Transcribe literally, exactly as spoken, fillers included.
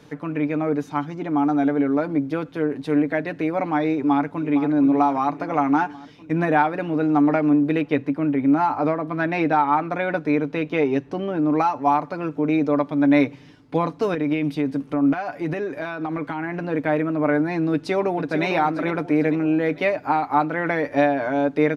ിക്കൊണ്ടിരിക്കുന്ന ഒരു സാഹചര്യമാണ് നിലവിലുള്ളത്. മിഗ്ജോ ചുഴലിക്കാറ്റ് തീവ്രമായി മാറിക്കൊണ്ടിരിക്കുന്നു എന്നുള്ള വാർത്തകളാണ് ഇന്ന് രാവിലെ മുതൽ നമ്മുടെ മുൻപിലേക്ക് എത്തിക്കൊണ്ടിരിക്കുന്നത്. അതോടൊപ്പം തന്നെ ഇത് ആന്ധ്രയുടെ തീരത്തേക്ക് എത്തുന്നു എന്നുള്ള വാർത്തകൾ കൂടി ഇതോടൊപ്പം തന്നെ പുറത്തു വരികയും ചെയ്തിട്ടുണ്ട്. ഇതിൽ നമ്മൾ കാണേണ്ടുന്ന ഒരു കാര്യമെന്ന് പറയുന്നത് ഇന്ന് ഉച്ചയോടുകൂടി തന്നെ ഈ ആന്ധ്രയുടെ തീരങ്ങളിലേക്ക് ആന്ധ്രയുടെ തീര